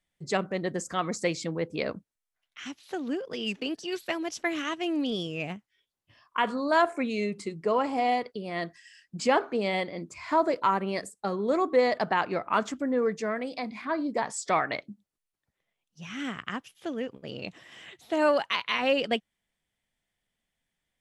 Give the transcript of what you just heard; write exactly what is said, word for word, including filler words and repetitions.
to jump into this conversation with you. Absolutely. Thank you so much for having me. I'd love for you to go ahead and jump in and tell the audience a little bit about your entrepreneur journey and how you got started. Yeah, absolutely. So I, I like